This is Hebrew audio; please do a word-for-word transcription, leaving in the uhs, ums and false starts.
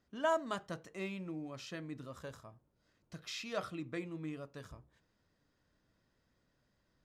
למה תטענו השם מדרכיך? תקשיח ליבנו מיראתך.